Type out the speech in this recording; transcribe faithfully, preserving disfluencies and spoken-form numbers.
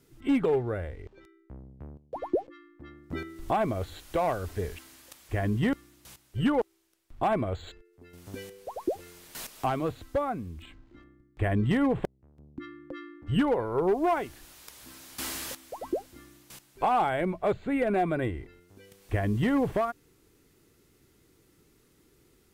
Eagle ray. I'm a starfish. Can you? You're. I'm a. I'm a sponge. Can you? You're right. I'm a sea anemone. Can you find?